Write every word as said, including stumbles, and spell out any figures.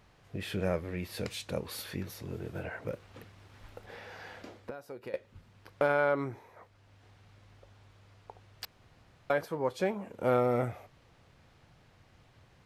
We should have researched those fields a little bit better, but that's okay. Um, thanks for watching. Uh,